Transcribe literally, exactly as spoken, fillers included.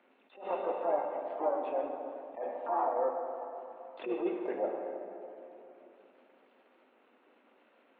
Chesapeake explosion and fire two weeks ago.